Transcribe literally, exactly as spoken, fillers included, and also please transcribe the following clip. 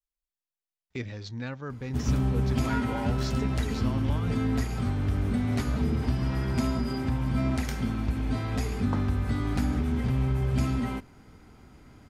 It has never been simpler to find wall stickers online.